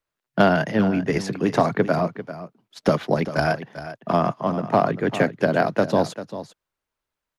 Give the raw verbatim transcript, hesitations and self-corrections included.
Uh, and we basically uh, and we talk basically about, about stuff like stuff that, like that uh, on the pod. Go check that out. That's also